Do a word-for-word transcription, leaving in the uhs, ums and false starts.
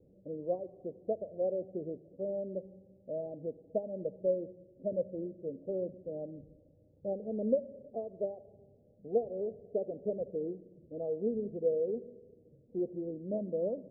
And he writes his second letter to his friend and his son in the faith, Timothy, to encourage him. And in the midst of that letter, Second Timothy, in our reading today, see if you remember,